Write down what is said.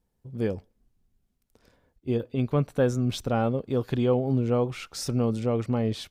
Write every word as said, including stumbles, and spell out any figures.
dele. Ele, enquanto tese de mestrado, ele criou um dos jogos que se tornou um dos jogos mais